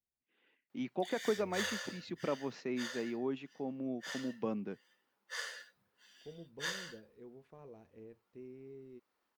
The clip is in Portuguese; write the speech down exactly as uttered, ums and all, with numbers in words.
E qual que é a coisa mais difícil pra vocês aí hoje como como banda? Como banda, eu vou falar, é ter